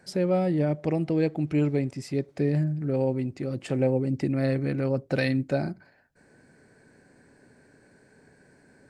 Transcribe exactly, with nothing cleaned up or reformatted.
Se va, ya pronto voy a cumplir veintisiete, luego veintiocho, luego veintinueve, luego treinta.